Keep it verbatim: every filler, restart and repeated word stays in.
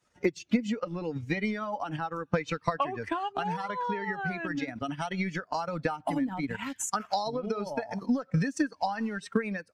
It gives you a little video on how to replace your cartridges, oh, on, on how to clear your paper jams, on how to use your auto document oh, feeder, on all cool. of those things. Look, this is on your screen. It's